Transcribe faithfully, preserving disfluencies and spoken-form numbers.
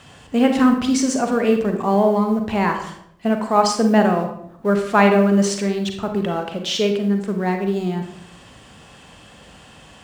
They had found pieces of her apron all along the path and across the meadow where Fido and the strange puppy dog had shaken them from Raggedy Ann.